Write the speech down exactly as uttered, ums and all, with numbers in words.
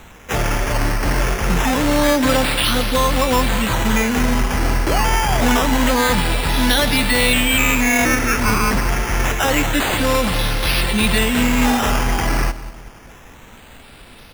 عمرك حضر سنين ونمرة نادي دين عرفت شو ندين